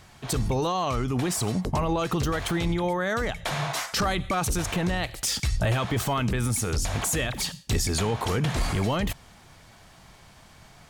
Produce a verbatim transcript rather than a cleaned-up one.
to blow the whistle on a local directory in your area. Tradebusters Connect. They help you find businesses. Except, this is awkward, you won't